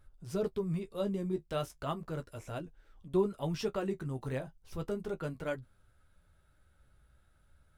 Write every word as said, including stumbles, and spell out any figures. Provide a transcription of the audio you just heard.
जर तुम्ही अनियमित तास काम करत असाल, दोन अंशकालिक नोकऱ्या, स्वतंत्र कंत्राट